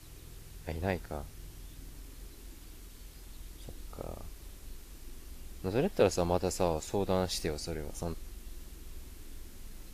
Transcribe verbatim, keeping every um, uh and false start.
あ、いないか。そっか。それやったらさ、またさ、相談してよ、それは。そん